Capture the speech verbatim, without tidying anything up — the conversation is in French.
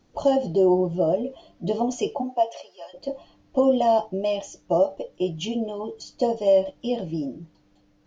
preuve de haut vol devant ses compatriotes Paula Mears-Pope et Juno Stover-Irvine.